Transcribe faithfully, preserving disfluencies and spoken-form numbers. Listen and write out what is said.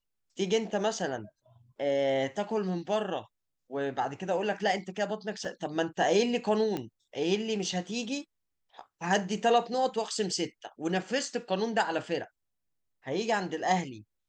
تيجي انت مثلا آه تاكل من بره، وبعد كده اقول لك لا انت كده بطنك س... طب ما انت قايل لي قانون، قايل لي مش هتيجي، هدي ثلاث نقط واخصم ستة، ونفذت القانون ده على فرق. هيجي عند الاهلي